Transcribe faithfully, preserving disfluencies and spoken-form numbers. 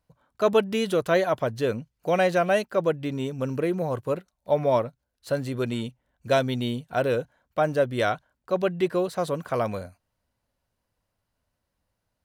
काबाड्डि जथाइ आफादजों गनायजानाय काबाड्डिनि मोनब्रै महरफोर अमर, सन्जीबनी, गामिनी आरो पान्जाबीआ काबाड्डिखौ सासन खालामो।